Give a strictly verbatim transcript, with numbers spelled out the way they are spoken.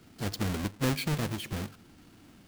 Als meine Mitmenschen habe ich mein